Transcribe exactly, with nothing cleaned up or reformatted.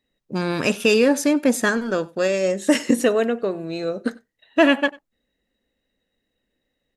Mm, es que yo estoy empezando, pues, sé bueno conmigo.